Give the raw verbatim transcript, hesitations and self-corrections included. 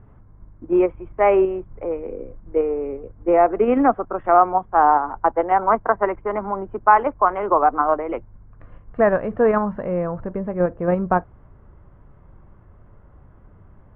dieciséis eh, de, de abril nosotros ya vamos a, a tener nuestras elecciones municipales con el gobernador electo. Claro, esto, digamos, eh, ¿usted piensa que, que va a impactar